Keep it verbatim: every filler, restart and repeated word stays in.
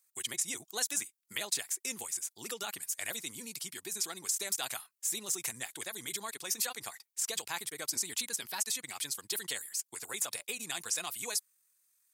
which makes you less busy. Mail checks, invoices, legal documents, and everything you need to keep your business running with Stamps dot com. Seamlessly connect with every major marketplace and shopping cart. Schedule package pickups and see your cheapest and fastest shipping options from different carriers with rates up to eighty-nine percent off U S